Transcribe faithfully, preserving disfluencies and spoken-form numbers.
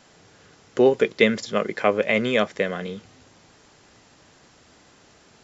Both victims did not recover any of their money.